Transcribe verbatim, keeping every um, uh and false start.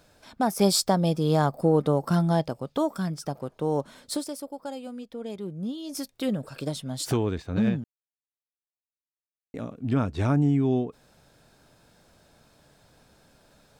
まあ、接したメディア、行動、考えたこと、感じたこと、そしてそこから読み取れるニーズっていうのを書き出しました。そうでしたね、うん、いや、じゃあジャーニーを